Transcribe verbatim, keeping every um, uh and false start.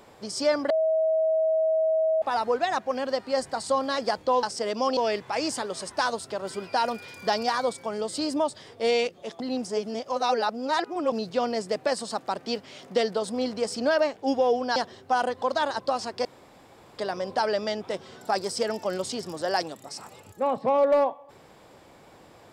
diciembre para volver a poner de pie esta zona y a toda la ceremonia del país, a los estados que resultaron dañados con los sismos. Eh, millones de pesos a partir del dos mil diecinueve. Hubo una para recordar a todas aquellas que lamentablemente fallecieron con los sismos del año pasado. No solo